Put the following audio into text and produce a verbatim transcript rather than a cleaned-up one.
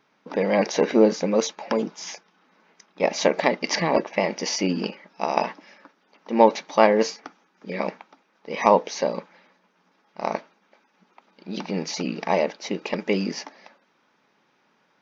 Open round, so who has the most points? Yeah, so kind of, it's kind of like fantasy. Uh, the multipliers, you know, they help. So uh, you can see I have two Kempe's.